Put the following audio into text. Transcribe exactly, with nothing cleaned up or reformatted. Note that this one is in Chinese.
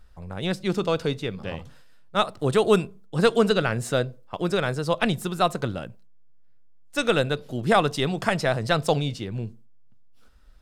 因为 YouTube 都会推荐嘛。对。那我就问，我就问这个男生，好，问这个男生说：“啊，你知不知道这个人？这个人的股票的节目看起来很像综艺节目。”